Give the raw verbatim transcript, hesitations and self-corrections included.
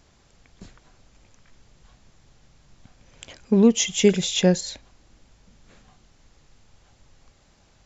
лучше через час